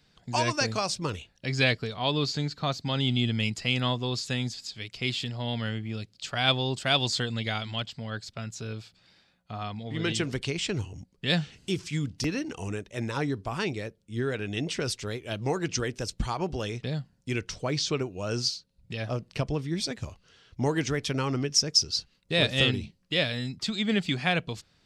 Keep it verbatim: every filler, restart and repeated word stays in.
Exactly. All of that costs money. Exactly. All those things cost money. You need to maintain all those things. If it's a vacation home or maybe like travel. Travel certainly got much more expensive. Um, over you mentioned the, vacation home. Yeah. If you didn't own it and now you're buying it, you're at an interest rate, a mortgage rate that's probably yeah. you know twice what it was yeah. a couple of years ago. Mortgage rates are now in the mid sixes. Yeah, and yeah, and two, even if you had it before,